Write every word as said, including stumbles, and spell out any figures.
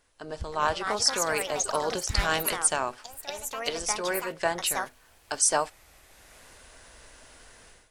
a mythological story as old as time itself. It is a story of adventure, of self